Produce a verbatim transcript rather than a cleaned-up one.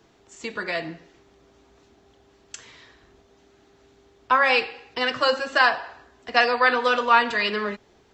Super good. All right, I'm gonna close this up. I gotta go run a load of laundry and then we're